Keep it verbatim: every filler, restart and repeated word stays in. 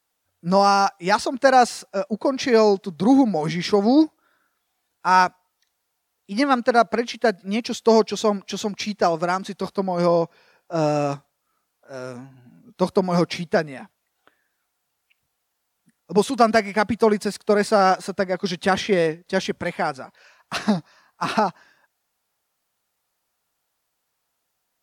No a ja som teraz uh, ukončil tú druhú Mojžišovu a idem vám teda prečítať niečo z toho, čo som, čo som čítal v rámci tohto môjho, uh, uh, tohto môjho čítania. Lebo sú tam také kapitoly, cez ktoré sa, sa tak akože ťažšie, ťažšie prechádza. A,